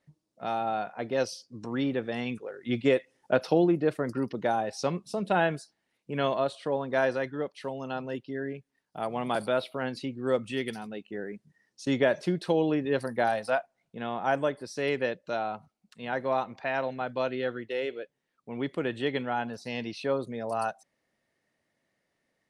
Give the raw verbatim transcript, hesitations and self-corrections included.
uh, I guess, breed of angler. You get a totally different group of guys. Some sometimes, you know, us trolling guys. I grew up trolling on Lake Erie. Uh, one of my best friends, he grew up jigging on Lake Erie. So you got two totally different guys. I, you know, I'd like to say that, uh, you know, I go out and paddle my buddy every day, but when we put a jigging rod in his hand, he shows me a lot.